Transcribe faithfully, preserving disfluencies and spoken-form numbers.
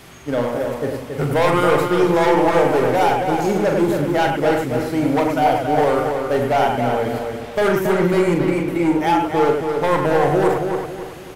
you know, it's converter or steam load or whatever they've got. He's going to do some calculation to see what size bore they've got. You know, it's thirty-three million B T U output per bore horsepower.